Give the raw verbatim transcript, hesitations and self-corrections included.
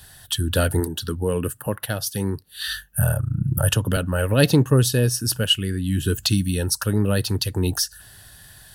to diving into the world of podcasting. Um, I talk about my writing process, especially the use of T V and screenwriting techniques.